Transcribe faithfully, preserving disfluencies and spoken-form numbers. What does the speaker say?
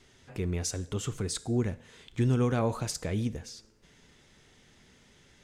que me asaltó su frescura y un olor a hojas caídas.